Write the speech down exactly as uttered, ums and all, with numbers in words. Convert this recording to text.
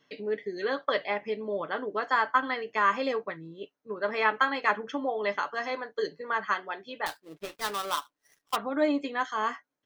ปิดมือถือเลิกเปิด Airplane Mode แล้วหนูก็จะตั้งนาฬิกาให้เร็วกว่านี้หนูจะพยายามตั้งนาฬิกาทุกชั่วโมงเลยค่ะเพื่อให้มันตื่นขึ้นมาทันวันที่แบบหนูเทคยานอนหลับขอโทษด้วยจริงๆนะคะ